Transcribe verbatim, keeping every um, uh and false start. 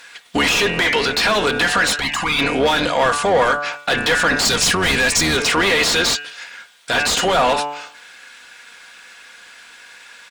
We should be able to tell the difference between one or four, a difference of three. That's either three aces, that's twelve,